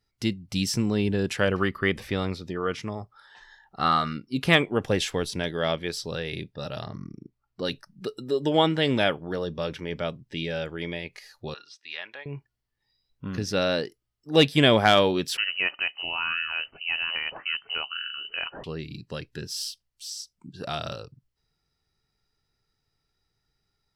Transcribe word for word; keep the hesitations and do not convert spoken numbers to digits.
did decently to try to recreate the feelings of the original. Um, you can't replace Schwarzenegger, obviously, but um, like the the, the one thing that really bugged me about the uh, remake was the ending, because mm. uh, like you know how it's like this uh